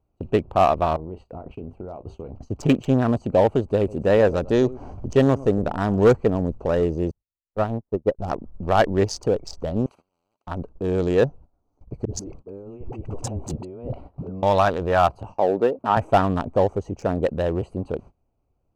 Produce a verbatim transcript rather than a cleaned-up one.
It's a big part of our wrist action throughout the swing. So teaching amateur golfers day to day, as I do, the general thing that I'm working on with players is trying to get that right wrist to extend and earlier, because the earlier people tend to do it, the more likely they are to hold it. I found that golfers who try and get their wrist into